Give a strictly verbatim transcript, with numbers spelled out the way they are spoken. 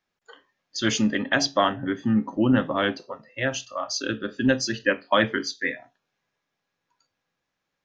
Zwischen den S-Bahnhöfen Grunewald und Heerstraße befindet sich der Teufelsberg.